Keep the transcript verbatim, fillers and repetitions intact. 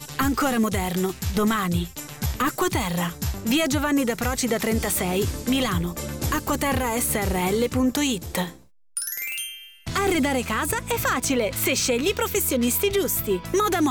Ancora moderno, domani. Acquaterra. Via Giovanni da Procida trentasei, Milano. acquaterra s r l punto i t. Arredare casa è facile se scegli i professionisti giusti. Moda